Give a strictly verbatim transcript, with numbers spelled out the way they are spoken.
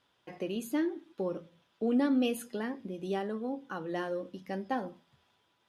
Se caracteriza por una mezcla de diálogo hablado y cantado.